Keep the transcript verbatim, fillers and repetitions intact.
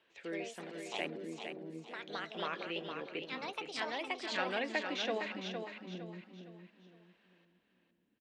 through some of the statements, marketing, marketing, marketing. I'm not exactly sure. I'm not exactly sure.